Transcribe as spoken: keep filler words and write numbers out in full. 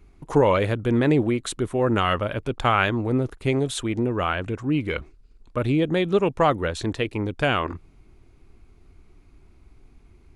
Croy had been many weeks before Narva at the time when the King of Sweden arrived at Riga, but he had made little progress in taking the town.